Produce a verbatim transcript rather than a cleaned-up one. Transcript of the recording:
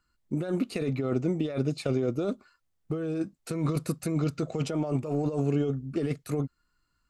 Ben bir kere gördüm, bir yerde çalıyordu. Böyle tıngırtı tıngırtı kocaman davula vuruyor, elektro.